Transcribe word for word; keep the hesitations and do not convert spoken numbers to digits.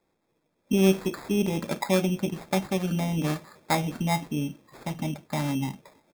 He was succeeded, according to the special remainder, by his nephew, the second Baronet.